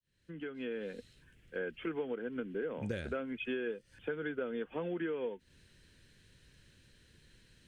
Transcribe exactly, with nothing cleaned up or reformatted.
경에 출범을 했는데요. 네. 그 당시에 새누리당의 황우력